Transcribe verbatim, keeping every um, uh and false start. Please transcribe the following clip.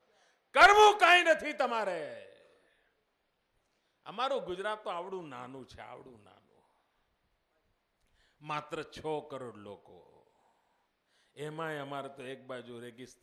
કરવું કાંઈ નથી તમારે. અમારું ગુજરાત તો આવડું નાનું છે, આવડું નાનું. માત્ર છ કરોડ લોકો, એમાંય અમારે તો એક બાજુ રેગિસ્તાન